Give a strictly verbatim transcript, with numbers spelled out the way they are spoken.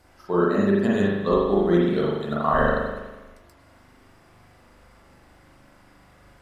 for independent local radio in Ireland.